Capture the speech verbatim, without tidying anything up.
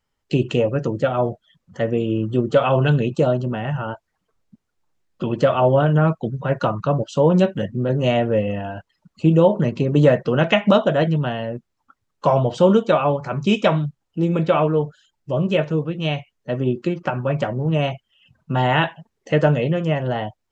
kỳ kèo với tụi châu Âu. Tại vì dù châu Âu nó nghỉ chơi nhưng mà hả, tụi châu Âu á nó cũng phải cần có một số nhất định với Nga về à, khí đốt này kia. Bây giờ tụi nó cắt bớt rồi đó, nhưng mà còn một số nước châu Âu, thậm chí trong Liên minh châu Âu luôn, vẫn giao thương với Nga tại vì cái tầm quan trọng của Nga. Mà á, theo tao nghĩ nó nha, là